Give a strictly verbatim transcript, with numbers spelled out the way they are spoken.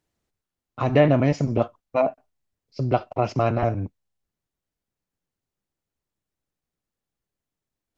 Ada namanya seblak pra- seblak prasmanan.